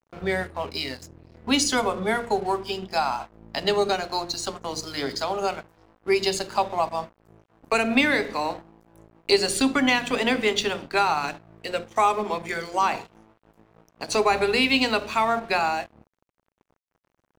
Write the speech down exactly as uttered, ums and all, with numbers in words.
a miracle is. We serve a miracle-working God. And then we're going to go to some of those lyrics. I'm only going to read just a couple of them. But a miracle is a supernatural intervention of God in the problem of your life. And so by believing in the power of God,